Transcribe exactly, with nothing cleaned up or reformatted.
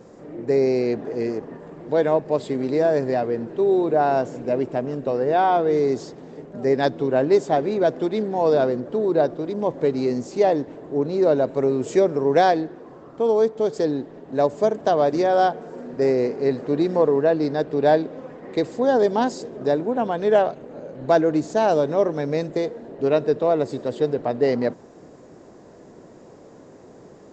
de eh, bueno, posibilidades de aventuras, de avistamiento de aves, de naturaleza viva, turismo de aventura, turismo experiencial unido a la producción rural. Todo esto es el, la oferta variada del turismo rural y natural, que fue además de alguna manera valorizado enormemente durante toda la situación de pandemia.